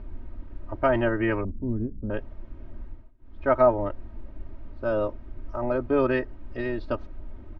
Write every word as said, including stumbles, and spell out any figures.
I'll probably never be able to afford it, but it's the truck I want. So I'm gonna build it. It is the